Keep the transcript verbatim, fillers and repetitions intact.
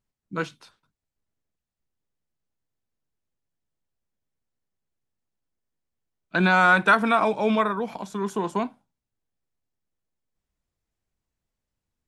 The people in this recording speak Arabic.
قشطة. انا انت عارف ان انا أو- اول مره اروح اصلا الاقصر واسوان.